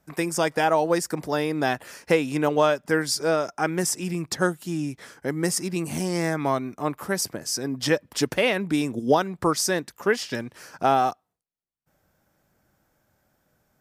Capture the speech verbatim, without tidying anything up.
and things like that always complain that, hey, you know what, there's uh, I miss eating turkey, I miss eating ham on, on Christmas. And J- Japan, being one percent Christian, uh,